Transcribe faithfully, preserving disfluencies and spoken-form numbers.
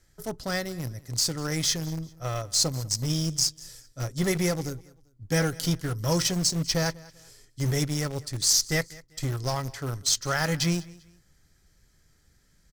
careful planning and the consideration of someone's needs, uh, you may be able to better keep your emotions in check. You may be able to stick to your long-term strategy.